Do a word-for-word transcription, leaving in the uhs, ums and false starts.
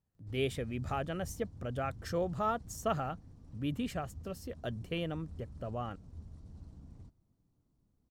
देशविभाजनस्य प्रजाक्षोभात् सः विधिशास्त्रस्य अध्ययनं त्यक्तवान्।